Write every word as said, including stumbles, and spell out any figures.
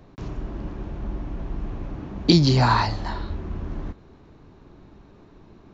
идеально